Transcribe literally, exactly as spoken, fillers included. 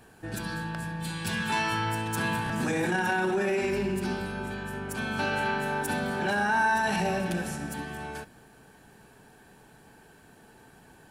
When I wake and I have nothing